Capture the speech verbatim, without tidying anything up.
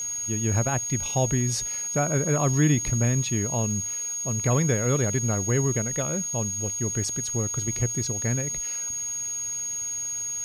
You, you have active hobbies. So I, I really commend you on on going there early. I didn't know where we were going to go on what your best bits were because we kept this organic.